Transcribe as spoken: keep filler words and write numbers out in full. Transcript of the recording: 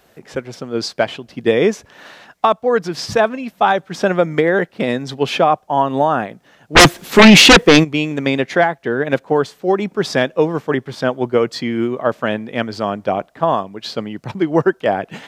et cetera, some of those specialty days. Upwards of seventy-five percent of Americans will shop online, with free shipping being the main attractor. And of course, forty percent, over forty percent will go to our friend Amazon dot com, which some of you probably work at.